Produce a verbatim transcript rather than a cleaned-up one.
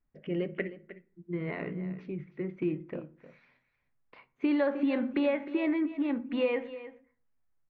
que le pretende dar un chistecito. Si los cien pies tienen cien pies,